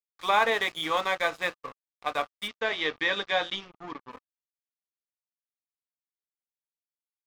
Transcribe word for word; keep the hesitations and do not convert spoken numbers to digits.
Klare regiona gazeto, adaptita je belga Limburgo.